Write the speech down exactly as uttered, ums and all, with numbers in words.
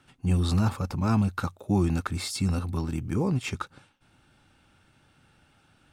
не узнав от мамы, какой на крестинах был ребеночек,